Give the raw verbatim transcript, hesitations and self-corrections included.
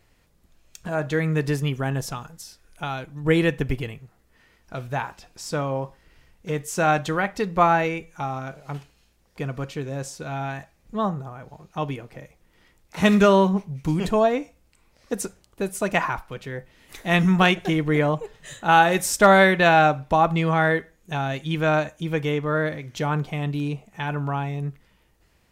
uh, during the Disney Renaissance, uh, right at the beginning of that. So it's uh, directed by, uh, I'm going to butcher this. Uh, well, no, I won't. I'll be okay. Hendel Butoy. It's that's like a half butcher. And Mike Gabriel. Uh, it starred uh, Bob Newhart, uh, Eva Eva Gabor, John Candy, Adam Ryan,